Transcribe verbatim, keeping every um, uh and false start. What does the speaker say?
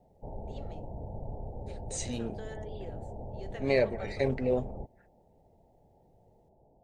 Dime, te escucho, soy Sí, todo oídos. Y yo también mira, por comparto. ejemplo,